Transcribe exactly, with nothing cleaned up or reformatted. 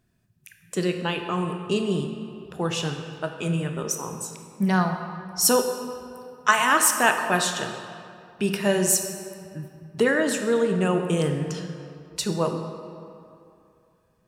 Did Ignite own any portion of any of those loans? No. So I ask that question because there is really no end to what